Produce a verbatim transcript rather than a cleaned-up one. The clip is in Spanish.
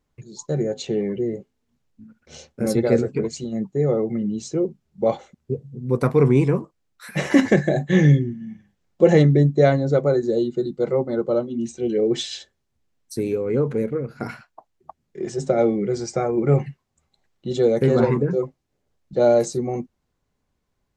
Eso estaría chévere. Uno Así llegar a que, lo ser que presidente o ministro. ¡Bof! vota por mí, ¿no? Por ahí en veinte años aparece ahí Felipe Romero para ministro. Yo, ush, Sí, obvio, perro. Ja. ese está duro, ese está duro. Y yo de ¿Te aquí a allá imaginas? junto, ya estoy montado.